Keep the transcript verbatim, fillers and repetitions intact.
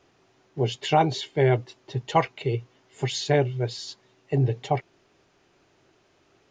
was transferred to Turkey for service in the Turkish Army.